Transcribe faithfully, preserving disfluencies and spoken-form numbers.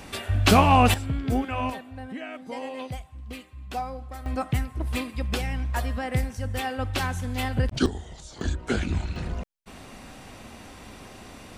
dos, uno, tiempo. Cuando entro fluyo bien, a diferencia de lo que hacen el resto. Yo soy Venom.